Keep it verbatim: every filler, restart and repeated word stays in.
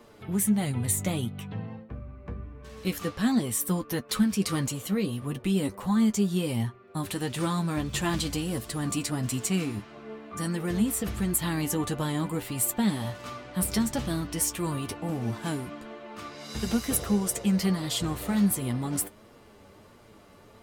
was no mistake. If the Palace thought that twenty twenty-three would be a quieter year after the drama and tragedy of twenty twenty-two, then the release of Prince Harry's autobiography Spare has just about destroyed all hope. The book has caused international frenzy amongst